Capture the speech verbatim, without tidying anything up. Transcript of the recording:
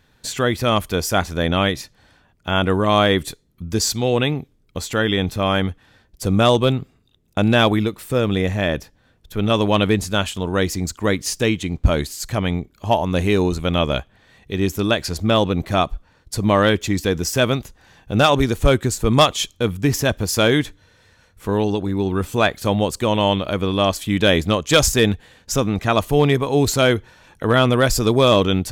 straight after Saturday night and arrived this morning, Australian time, to Melbourne. And now we look firmly ahead to another one of international racing's great staging posts, coming hot on the heels of another. It is the Lexus Melbourne Cup tomorrow, Tuesday the seventh, and that'll be the focus for much of this episode, for all that we will reflect on what's gone on over the last few days, not just in Southern California, but also around the rest of the world. And